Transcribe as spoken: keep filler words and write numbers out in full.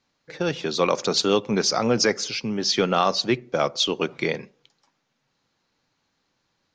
Die Kirche soll auf das Wirken des angelsächsischen Missionars Wigbert zurückgehen.